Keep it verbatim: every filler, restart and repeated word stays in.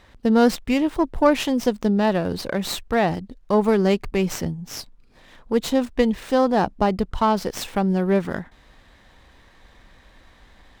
The most beautiful portions of the meadows are spread over lake basins, which have been filled up by deposits from the river.